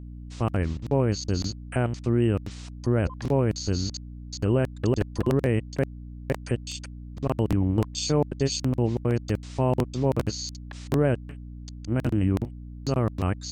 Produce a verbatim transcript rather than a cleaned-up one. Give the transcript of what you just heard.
Five voices have three of fret voices. Select rate, pitch, volume. Show additional voice if false voice. Red menu. Zarmax.